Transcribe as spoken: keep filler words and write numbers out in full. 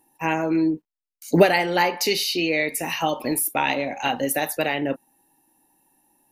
um, what I like to share to help inspire others. That's what I know.